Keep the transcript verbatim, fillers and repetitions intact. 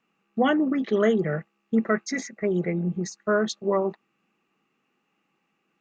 One week later, he participated in his first World